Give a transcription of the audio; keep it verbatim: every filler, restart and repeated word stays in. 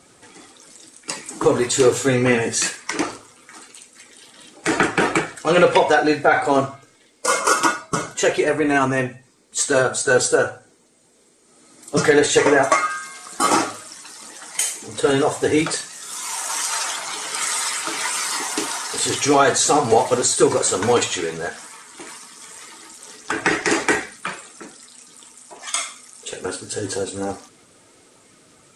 Probably two or three minutes. I'm going to pop that lid back on. Check it every now and then. Stir, stir, stir. Okay, let's check it out. I'm turning off the heat. It's just dried somewhat, but it's still got some moisture in there. Check those potatoes now.